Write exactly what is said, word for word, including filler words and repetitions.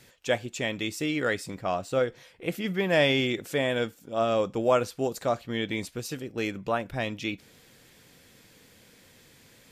Jackie Chan D C racing car. So if you've been a fan of uh, the wider sports car community, and specifically the Blancpain G T